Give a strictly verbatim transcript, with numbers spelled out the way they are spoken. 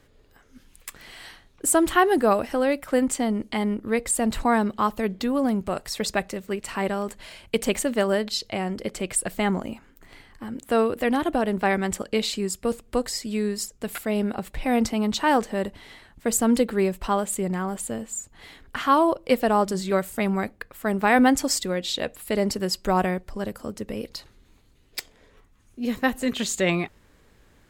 Some time ago, Hillary Clinton and Rick Santorum authored dueling books, respectively titled It Takes a Village and It Takes a Family. Um, though they're not about environmental issues, both books use the frame of parenting and childhood for some degree of policy analysis. How, if at all, does your framework for environmental stewardship fit into this broader political debate? Yeah, that's interesting.